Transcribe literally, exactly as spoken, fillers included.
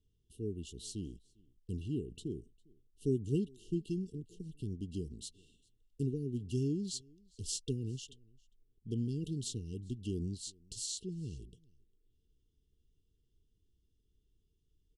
for we shall see, and hear too. For a great creaking and cracking begins, and while we gaze, astonished, the mountainside begins to slide.